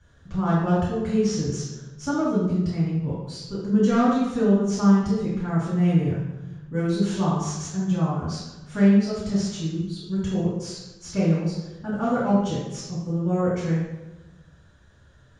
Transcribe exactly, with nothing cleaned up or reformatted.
applied by tall cases, some of them containing books, but the majority filled with scientific paraphernalia, rows of flasks and jars, frames of test tubes, retorts, scales, and other objects of the laboratory.